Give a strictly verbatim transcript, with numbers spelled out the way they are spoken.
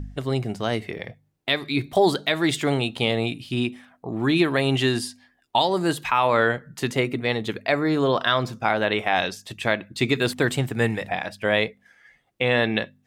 of Lincoln's life here. Every, he pulls every string he can. He, he rearranges all of his power to take advantage of every little ounce of power that he has to try to, to get this thirteenth Amendment passed, right? And